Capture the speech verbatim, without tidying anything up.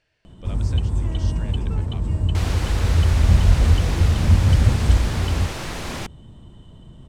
But I'm essentially just stranded if I pop.